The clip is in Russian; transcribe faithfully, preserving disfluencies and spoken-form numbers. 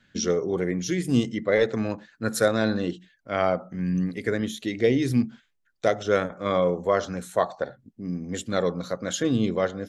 ниже уровень жизни, и поэтому национальный экономический эгоизм также важный фактор международных отношений, важный